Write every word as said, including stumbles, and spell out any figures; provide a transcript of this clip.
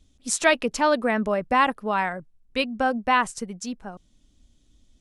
You strike a telegram boy, Badakwire, big bug bass to the depot.